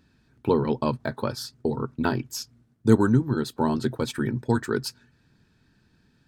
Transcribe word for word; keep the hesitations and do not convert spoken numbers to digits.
plural of eques, or knights. There were numerous bronze equestrian portraits